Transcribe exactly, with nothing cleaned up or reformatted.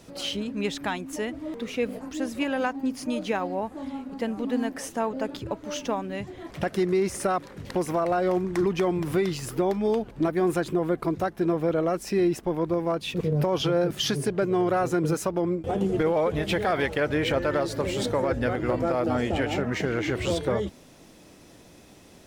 Ci mieszkańcy, tu się przez wiele lat nic nie działo i ten budynek stał taki opuszczony. Takie miejsca pozwalają ludziom wyjść z domu, nawiązać nowe kontakty, nowe relacje i spowodować to, że wszyscy będą razem ze sobą. Było nieciekawie kiedyś, a teraz to wszystko ładnie wygląda, no i cieszymy się, że się wszystko